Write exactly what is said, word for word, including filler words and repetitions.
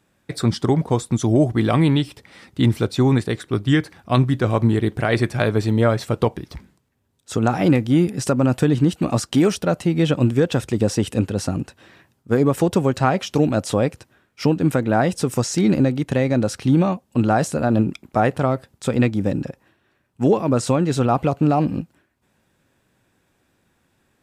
Heiz- und Stromkosten so hoch wie lange nicht. Die Inflation ist explodiert. Anbieter haben ihre Preise teilweise mehr als verdoppelt. Solarenergie ist aber natürlich nicht nur aus geostrategischer und wirtschaftlicher Sicht interessant. Wer über Photovoltaik Strom erzeugt, schont im Vergleich zu fossilen Energieträgern das Klima und leistet einen Beitrag zur Energiewende. Wo aber sollen die Solarplatten landen?